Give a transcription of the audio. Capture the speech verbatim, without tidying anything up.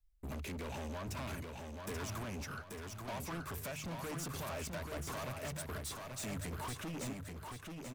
can go home on time. There's Grainger. There's Grainger. Offering professional grade supplies backed by product experts, so you can quickly and you can quickly